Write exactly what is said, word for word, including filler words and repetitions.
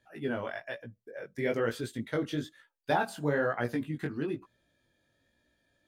you know, the other assistant coaches. That's where I think you could really